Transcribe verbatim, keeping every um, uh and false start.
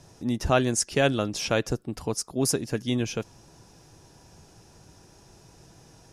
in Italiens Kernland scheiterten trotz großer italienischer